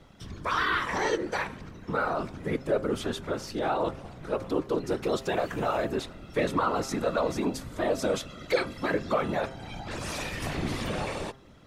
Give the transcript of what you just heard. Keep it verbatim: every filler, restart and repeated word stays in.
Barrenda! Maldita bruxa espacial! Raptou todos aqueles teracnoides! Fez mal a cidadãos indefesos! Que vergonha!